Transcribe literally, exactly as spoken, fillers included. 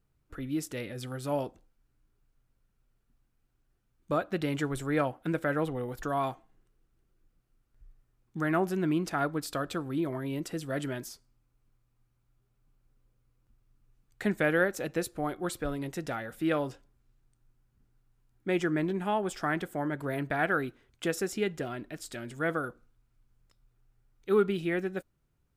previous day as a result. But the danger was real, and the Federals would withdraw. Reynolds, in the meantime, would start to reorient his regiments. Confederates at this point were spilling into Dyer Field. Major Mendenhall was trying to form a grand battery, just as he had done at Stones River. It would be here that the